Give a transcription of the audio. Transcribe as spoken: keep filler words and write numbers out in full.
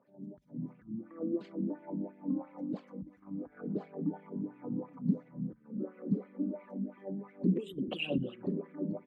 Big Gamer.